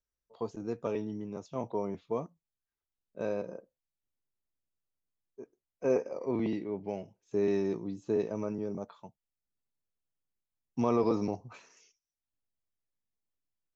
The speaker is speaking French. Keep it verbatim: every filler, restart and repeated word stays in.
procéder par élimination encore une fois. Euh, euh, oui, oh, bon, c'est oui, c'est Emmanuel Macron. Malheureusement.